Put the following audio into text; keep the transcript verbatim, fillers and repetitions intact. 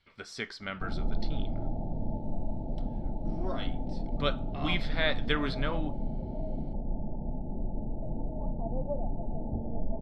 the six members of the team. Right. But um, we've had... There was no...